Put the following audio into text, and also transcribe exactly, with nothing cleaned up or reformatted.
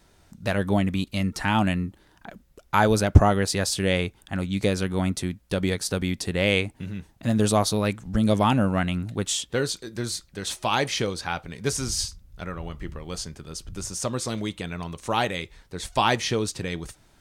that are going to be in town. And I, I was at Progress yesterday. I know you guys are going to W X W today. Mm-hmm. And then there's also like Ring of Honor running, which there's there's there's five shows happening. This is, I don't know when people are listening to this, but this is SummerSlam weekend, and on the Friday there's five shows today with